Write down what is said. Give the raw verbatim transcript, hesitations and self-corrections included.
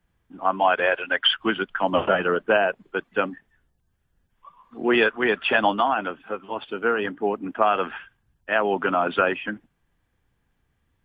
I might add an exquisite commentator at that. But um, we at we at Channel nine have, have lost a very important part of our organisation.